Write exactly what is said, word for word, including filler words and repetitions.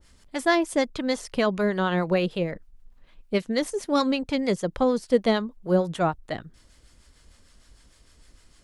As I said to Miss Kilburn on our way here, if Missus Wilmington is opposed to them, we'll drop them.